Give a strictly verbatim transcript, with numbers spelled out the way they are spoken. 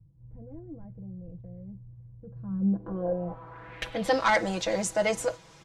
primarily marketing majors who come, um, and some art majors, but it's